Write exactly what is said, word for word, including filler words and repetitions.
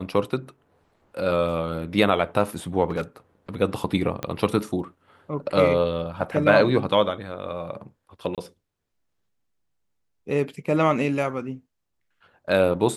انشارتد. آه دي انا لعبتها في اسبوع بجد، بجد خطيره انشارتد فور. اوكي. آه هتحبها بتتكلم قوي عن وهتقعد عليها، هتخلصها. إيه بتتكلم عن ايه اللعبة دي؟ آه بص،